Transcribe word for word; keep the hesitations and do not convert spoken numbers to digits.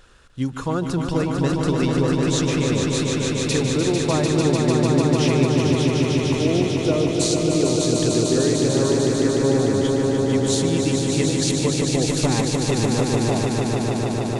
You contemplate mentally your change, till little by little change, cold doubt steals into the very marrow of your bones. You see the inexplicable fact in another life.